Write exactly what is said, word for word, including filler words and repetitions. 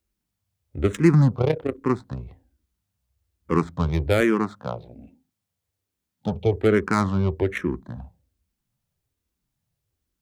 Дослівний переклад простий. Розповідаю розказане. Тобто переказую почуте.